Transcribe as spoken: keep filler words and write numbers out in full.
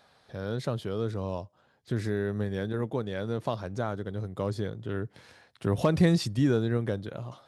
以前上学的时候，就是每年就是过年的放寒假，就感觉很高兴，就是就是欢天喜地的那种感觉哈。